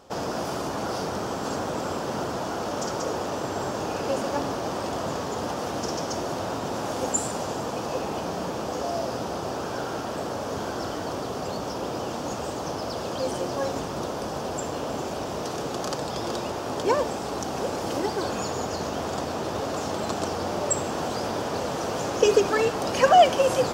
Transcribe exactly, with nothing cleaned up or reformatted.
Yes. Yeah. Casey Free. Come on, Casey.